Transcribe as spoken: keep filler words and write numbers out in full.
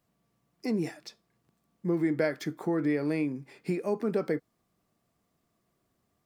And yet, moving back to Coeur d'Alene, he opened up a